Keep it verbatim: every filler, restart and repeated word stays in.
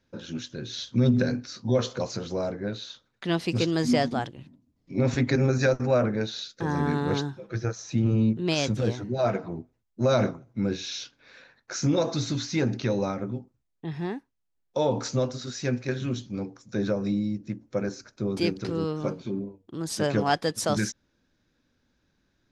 justas. No entanto, gosto de calças largas, Que não fiquem mas demasiado largas. não fiquem demasiado largas. Estás a ver? Gosto de Ah, uma coisa assim que se veja média. largo, largo, mas que se note o suficiente que é largo, Aham. ou que se note o suficiente que é justo, não que esteja ali, tipo, parece que estou Tipo, dentro do fato não sei, uma daquele lata de salsa.